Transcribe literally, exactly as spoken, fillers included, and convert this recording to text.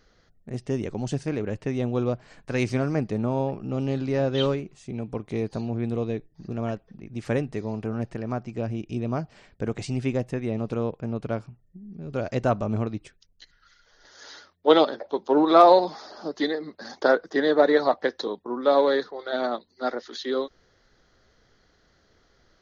este día? ¿Cómo se celebra este día en Huelva tradicionalmente? No, no en el día de hoy, sino porque estamos viéndolo de, de una manera diferente, con reuniones telemáticas y, y demás. Pero ¿qué significa este día en otro, en otra, en otra etapa, mejor dicho? Bueno, por, por un lado tiene, tiene varios aspectos. Por un lado es una, una reflexión